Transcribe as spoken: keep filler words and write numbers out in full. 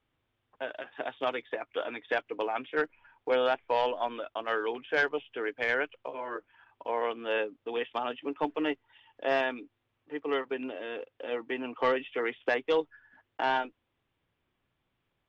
uh, that's not accept an acceptable answer. Whether that fall on the on our road service to repair it, or or on the, the waste management company. Um, people are being uh, are being encouraged to recycle, and